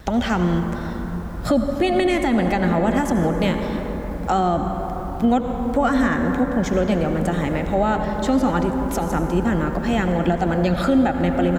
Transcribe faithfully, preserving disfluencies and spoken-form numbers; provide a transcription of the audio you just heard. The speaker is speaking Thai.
ต้องทำคือพี่ไม่แน่ใจเหมือนกันนะคะว่าถ้าสมมุติเนี่ยงดพวกอาหารพวกผงชูรสอย่างเดียวมันจะหายไหมเพราะว่าช่วงสองอาทิตย์สองสามอาทิตย์ที่ผ่านมาก็พยายามงดแล้วแต่มันยังขึ้นแบบในปริมาณ